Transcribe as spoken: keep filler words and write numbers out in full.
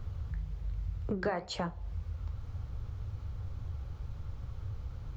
гача